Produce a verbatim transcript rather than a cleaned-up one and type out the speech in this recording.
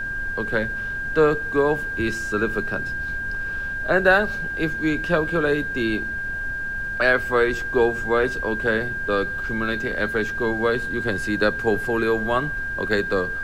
Okay, the growth is significant. And then if we calculate the average growth rate, okay, the cumulative average growth rate, you can see that portfolio one, okay, the